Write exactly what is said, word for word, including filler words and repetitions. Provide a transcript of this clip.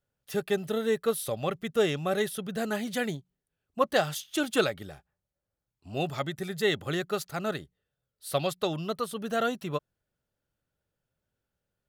ସ୍ୱାସ୍ଥ୍ୟ କେନ୍ଦ୍ରରେ ଏକ ସମର୍ପିତ ଏମ୍ ଆର୍ ଆଇ ସୁବିଧା ନାହିଁ ଜାଣି ମୋତେ ଆଶ୍ଚର୍ଯ୍ୟ ଲାଗିଲା। ମୁଁ ଭାବିଥିଲି ଯେ ଏଭଳି ଏକ ସ୍ଥାନରେ ସମସ୍ତ ଉନ୍ନତ ସୁବିଧା ରହିଥିବ।